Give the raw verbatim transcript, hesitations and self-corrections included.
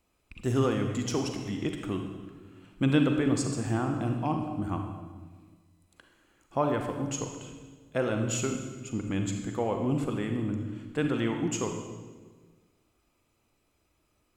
Det hedder jo, de to skal blive et kød, men den, der binder sig til Herren, er en ånd med ham. Hold jer fra utugt. Al anden synd, som et menneske begår, er uden for legemet, men den, der lever utugt,